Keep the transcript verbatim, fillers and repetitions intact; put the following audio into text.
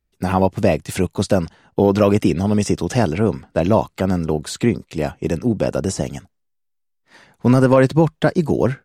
när han var på väg till frukosten och dragit in honom i sitt hotellrum där lakanen låg skrynkliga i den obäddade sängen. Hon hade varit borta igår